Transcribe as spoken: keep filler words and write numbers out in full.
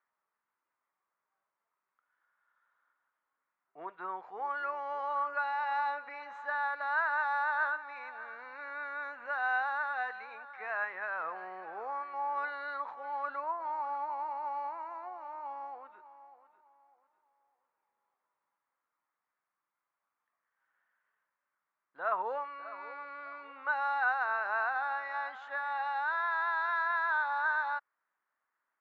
ادخلوها بسلام ذلك يوم الخلود لهم ما